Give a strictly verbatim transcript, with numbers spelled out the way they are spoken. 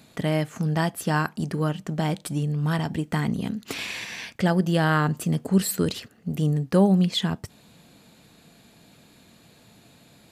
către Fundația Edward Badge din Marea Britanie. Claudia ține cursuri din două mii șapte